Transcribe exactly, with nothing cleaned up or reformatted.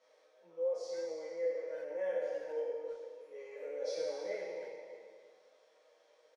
no ha sido un movimiento tan enérgico eh, en relación a un ente.